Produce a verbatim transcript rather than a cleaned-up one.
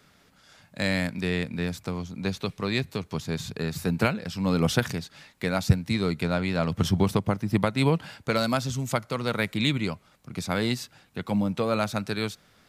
eh, de, de, estos, de estos proyectos pues es, es central, es uno de los ejes que da sentido y que da vida a los presupuestos participativos, pero además es un factor de reequilibrio, porque sabéis que como en todas las anteriores